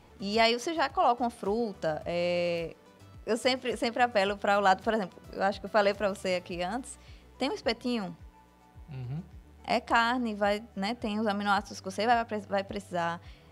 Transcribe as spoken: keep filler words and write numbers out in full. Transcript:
E aí você já coloca uma fruta. É... Eu sempre, sempre apelo para o lado, por exemplo, eu acho que eu falei para você aqui antes, tem um espetinho, uhum. é carne, vai, né, tem os aminoácidos que você vai, vai precisar.